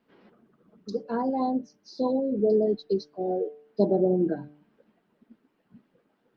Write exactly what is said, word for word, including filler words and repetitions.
The island's sole village is called Tabaronga.